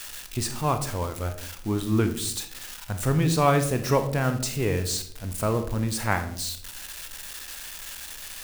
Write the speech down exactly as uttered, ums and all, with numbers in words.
His heart, however, was loosed, and from his eyes there dropped down tears and fell upon his hands.